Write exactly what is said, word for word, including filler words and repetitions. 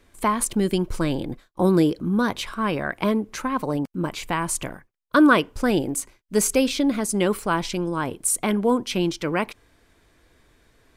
fast-moving plane, only much higher and traveling much faster. Unlike planes, the station has no flashing lights and won't change direction